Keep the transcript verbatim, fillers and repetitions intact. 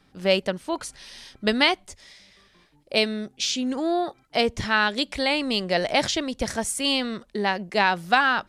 ואיתן פוקס, באמת הם שינו את הריקליימינג על איך שמתייחסים לגאווה